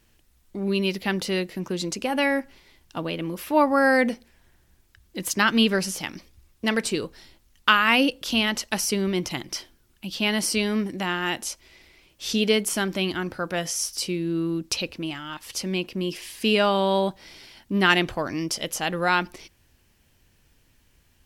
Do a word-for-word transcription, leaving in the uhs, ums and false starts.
we need to come to a conclusion together, a way to move forward. It's not me versus him. Number two, I can't assume intent. I can't assume that he did something on purpose to tick me off, to make me feel not important, et cetera.